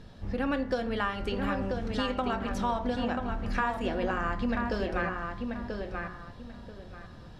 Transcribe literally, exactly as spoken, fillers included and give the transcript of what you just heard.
คือถ้ามันเกินเวลาจริงๆทางที่ต้องรับผิดชอบเรื่องแบบค่าเสียเวลาที่มันเกินมาที่มันเกินมา